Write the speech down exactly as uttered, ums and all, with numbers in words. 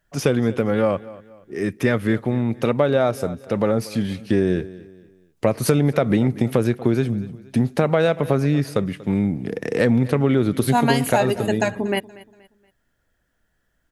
se alimenta melhor, eh, tem a ver com trabalhar, sabe? Trabalhar no sentido de que pra tu se alimentar bem, tem que fazer coisas, tem que trabalhar pra fazer isso, sabe? Tipo, é é muito trabalhoso. Eu tô sem Sua fogão em mãe casa sabe que você tá também. comendo.